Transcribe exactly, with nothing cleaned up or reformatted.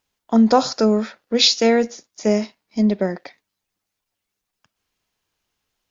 An Dochtúr Ris Deireadh de Hindeberg.